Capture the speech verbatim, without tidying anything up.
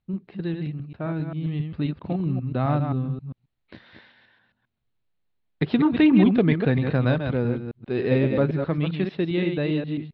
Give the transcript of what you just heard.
Incrementar gameplay com dado. Aqui não tem muita mecânica, né? Pra, é, basicamente seria a ideia de